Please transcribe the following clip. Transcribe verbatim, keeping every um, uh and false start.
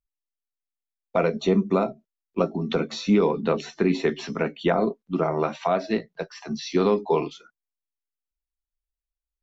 Per exemple, la contracció dels tríceps braquial durant la fase d'extensió del colze.